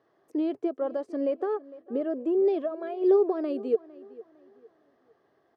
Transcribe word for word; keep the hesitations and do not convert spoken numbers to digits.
नृत्य प्रदर्शनले त मेरो दिन नै रमाइलो बनाइदियो।